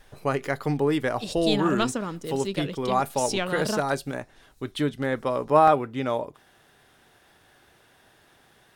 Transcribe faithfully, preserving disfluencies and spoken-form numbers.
Like, I couldn't believe it. A whole room full of people who I thought would criticise me, would judge me, blah, blah, blah, would, you know...